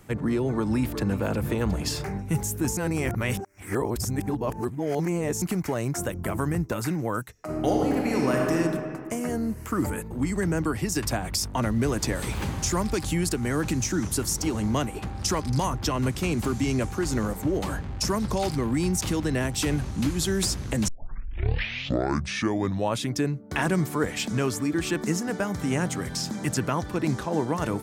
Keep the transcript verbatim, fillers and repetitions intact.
real relief to Nevada families. It's the Sunny of my heroes and complaints that government doesn't work, only to be elected and prove it. We remember his attacks on our military. Trump accused American troops of stealing money. Trump mocked John McCain for being a prisoner of war. Trump called Marines killed in action losers and sideshow in Washington. Adam Frisch knows leadership isn't about theatrics. It's about putting Colorado